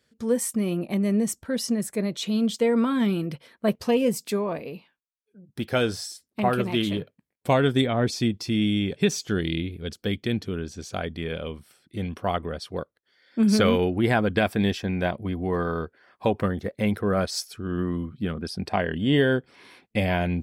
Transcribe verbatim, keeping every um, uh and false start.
listening, and then this person is going to change their mind. Like, play is joy. Because part of the part of the R C T history, what's baked into it is this idea of in-progress work. Mm-hmm. So we have a definition that we were hoping to anchor us through, you know, this entire year. And